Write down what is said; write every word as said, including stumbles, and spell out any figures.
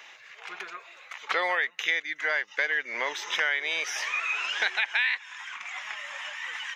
Don't worry, kid, you drive better than most Chinese.